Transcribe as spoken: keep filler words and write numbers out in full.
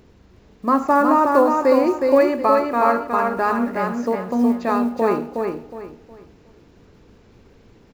Masala thosai, koi bakar pandan, and sotong char koi.